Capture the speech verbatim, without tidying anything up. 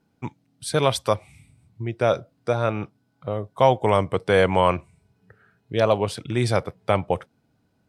sellaista, mitä tähän kaukolämpöteemaan vielä voisi lisätä tämän podcastin